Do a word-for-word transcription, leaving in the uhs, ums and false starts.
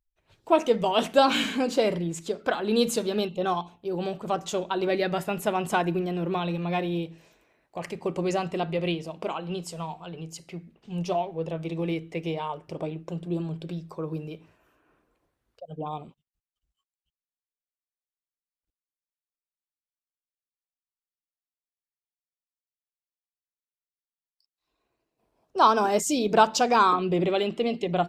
Qualche volta c'è il rischio, però all'inizio ovviamente no, io comunque faccio a livelli abbastanza avanzati, quindi è normale che magari qualche colpo pesante l'abbia preso, però all'inizio no, all'inizio è più un gioco, tra virgolette, che altro, poi il punto lui è molto piccolo, quindi piano piano. No, no, eh sì, braccia-gambe, prevalentemente